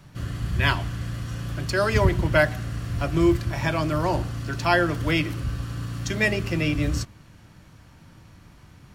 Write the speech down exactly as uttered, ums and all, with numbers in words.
Now, Ontario and Quebec have moved ahead on their own. They're tired of waiting. Too many Canadians